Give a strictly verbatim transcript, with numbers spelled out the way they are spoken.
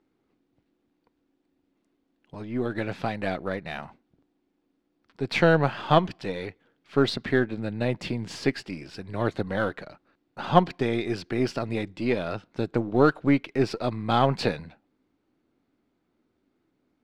Well, you are going to find out right now. The term hump day first appeared in the nineteen sixties in North America. Hump day is based on the idea that the work week is a mountain.